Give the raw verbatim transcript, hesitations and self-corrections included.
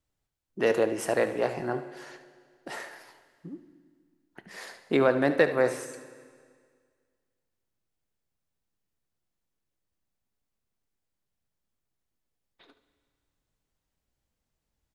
de realizar el viaje, ¿no? Igualmente, pues,